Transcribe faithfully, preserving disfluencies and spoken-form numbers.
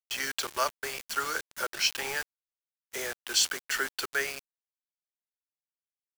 you to love me through it, understand, and to speak truth to me.